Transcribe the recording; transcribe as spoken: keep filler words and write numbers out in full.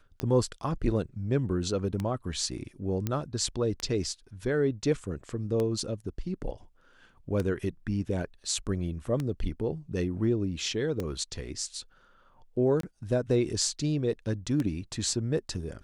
The most opulent members of a democracy will not display tastes very different from those of the people, whether it be that, springing from the people, they really share those tastes, or that they esteem it a duty to submit to them.